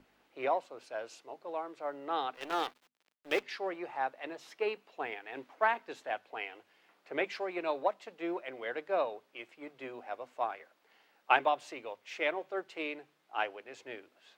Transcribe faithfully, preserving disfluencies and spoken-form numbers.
He also says smoke alarms are not enough. Make sure you have an escape plan and practice that plan to make sure you know what to do and where to go if you do have a fire. I'm Bob Siegel, Channel thirteen Eyewitness News.